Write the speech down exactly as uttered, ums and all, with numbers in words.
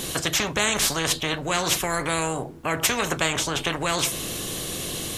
The two banks listed, Wells Fargo, or two of the banks listed, Wells